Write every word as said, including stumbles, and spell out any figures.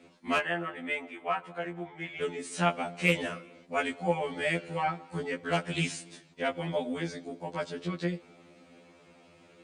Maneno ni mengi. Watu karibu milioni saba Kenya walikuwa wamewekwa kwenye blacklist ya kwamba huwezi kukopa chochote,